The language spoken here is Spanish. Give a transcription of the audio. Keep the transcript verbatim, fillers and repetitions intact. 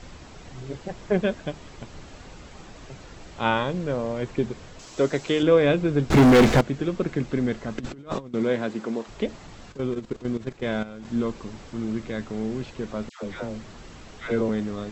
Ah, no, es que toca que lo veas desde el primer capítulo porque el primer capítulo a uno lo deja así como, ¿qué? Uno, uno se queda loco, uno se queda como, uy, ¿qué pasó acá? Pero bueno,